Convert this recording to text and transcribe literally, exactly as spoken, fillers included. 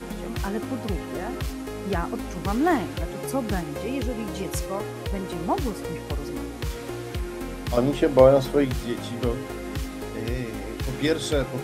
Ale po drugie, ja odczuwam lęk. Znaczy, co będzie, jeżeli dziecko będzie mogło z kimś porozmawiać? Oni się boją swoich dzieci, bo yy, po pierwsze, po